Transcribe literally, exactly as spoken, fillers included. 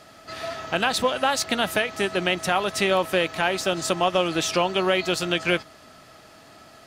And that's what that's can affect the, the mentality of uh, Kaiser and some other of the stronger riders in the group.